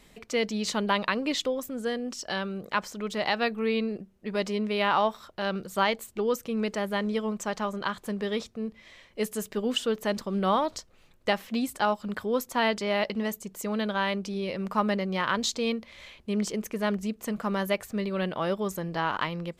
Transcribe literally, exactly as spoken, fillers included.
Die schon lang angestoßen sind, ähm, absolute Evergreen, über den wir ja auch, ähm, seit es losging mit der Sanierung zweitausendachtzehn berichten, ist das Berufsschulzentrum Nord. Da fließt auch ein Großteil der Investitionen rein, die im kommenden Jahr anstehen, nämlich insgesamt siebzehn Komma sechs Millionen Euro sind da eingeplant.